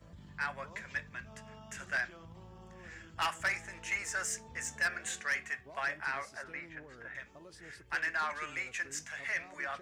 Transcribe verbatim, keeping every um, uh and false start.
our commitment to them. Our faith in Jesus is demonstrated by our allegiance to him, and in our allegiance to him we are